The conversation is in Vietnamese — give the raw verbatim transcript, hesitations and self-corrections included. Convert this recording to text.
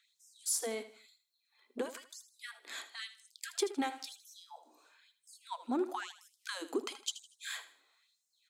C. Đối với tín danh là có chức năng chiếu một món quà từ của thiên chúa